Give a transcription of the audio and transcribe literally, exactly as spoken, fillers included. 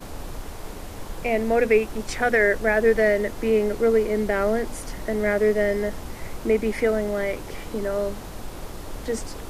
and motivate each other rather than being really imbalanced, and rather than maybe feeling like, you know, just